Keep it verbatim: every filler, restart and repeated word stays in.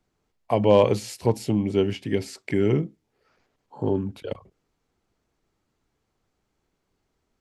Aber es ist trotzdem ein sehr wichtiger Skill. Und ja,